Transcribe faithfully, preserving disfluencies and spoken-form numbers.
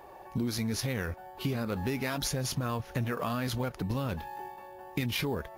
Losing his hair, he had a big abscess mouth and her eyes wept blood. In short,